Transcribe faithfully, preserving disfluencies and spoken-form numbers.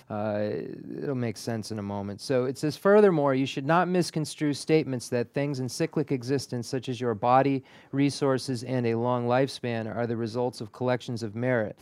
Uh, it'll make sense in a moment. So it says, furthermore, you should not misconstrue statements that things in cyclic existence, such as your body, resources, and a long lifespan, are the results of collections of merit.